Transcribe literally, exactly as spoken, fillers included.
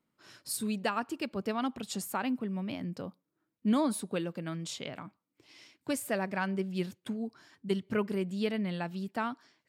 sui dati che potevano processare in quel momento, non su quello che non c'era. Questa è la grande virtù del progredire nella vita